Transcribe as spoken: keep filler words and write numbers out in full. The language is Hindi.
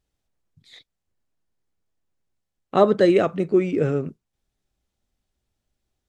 आप बताइए, आपने कोई